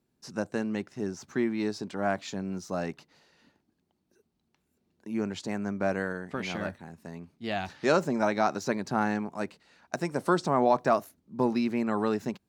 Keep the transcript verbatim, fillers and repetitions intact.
that then make his previous interactions like you understand them better, For you know, sure. that kind of thing. Yeah. The other thing that I got the second time, like I think the first time I walked out believing or really thinking